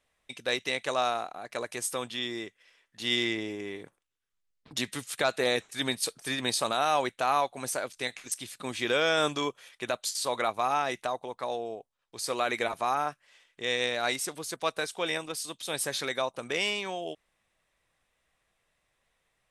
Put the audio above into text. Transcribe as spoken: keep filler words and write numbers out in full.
que daí tem aquela, aquela questão de, de, de ficar até tridimenso- tridimensional e tal, começar, tem aqueles que ficam girando, que dá para só gravar e tal, colocar o, o celular e gravar. É, aí se- você pode estar escolhendo essas opções. Você acha legal também ou